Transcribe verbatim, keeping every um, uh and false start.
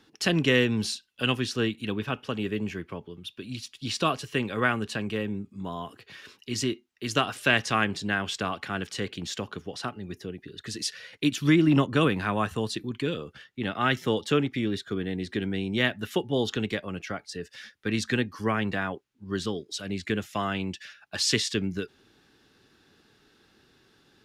ten games, and obviously, you know, we've had plenty of injury problems, but you you start to think around the ten game mark, is it is that a fair time to now start kind of taking stock of what's happening with Tony Pulis? Because it's it's really not going how I thought it would go. You know, I thought Tony Pulis coming in is going to mean, yeah, the football's going to get unattractive, but he's going to grind out results and he's going to find a system that